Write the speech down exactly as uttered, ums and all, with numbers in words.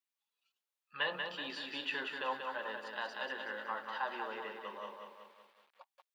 Menke's feature film credits as editor are tabulated below.